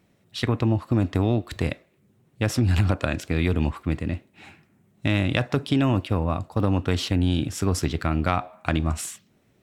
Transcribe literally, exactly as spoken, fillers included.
仕事も含めて多くて、休みがなかったんですけど、夜も含めてね。えー、やっと昨日今日は子供と一緒に過ごす時間があります。